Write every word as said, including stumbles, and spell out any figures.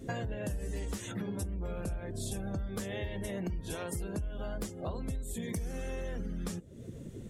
мұның бар айтшы менен жасырған ал мен сүйген